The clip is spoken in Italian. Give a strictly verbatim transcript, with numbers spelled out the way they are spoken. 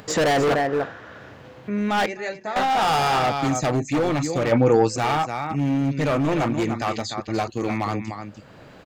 sorella. Ma in realtà pensavo più a una storia amorosa, mh, però non ambientata sul lato romantico.